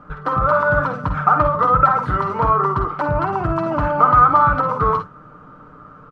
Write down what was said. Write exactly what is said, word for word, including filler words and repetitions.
I no go die tomorrow.